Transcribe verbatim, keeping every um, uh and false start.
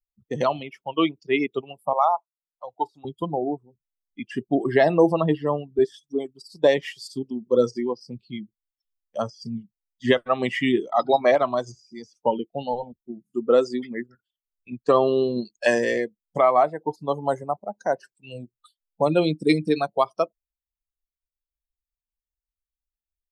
Porque realmente, quando eu entrei, todo mundo fala, ah, é um curso muito novo. E, tipo, já é novo na região desse, do Sudeste, Sul do Brasil, assim, que, assim, geralmente aglomera mais assim, esse polo econômico do Brasil mesmo. Então, é, pra lá já é curso novo, imagina pra cá. Tipo, no, quando eu entrei, eu entrei na quarta